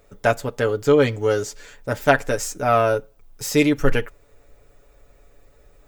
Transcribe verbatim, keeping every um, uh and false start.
that's what they were doing, was the fact that uh, C D Projekt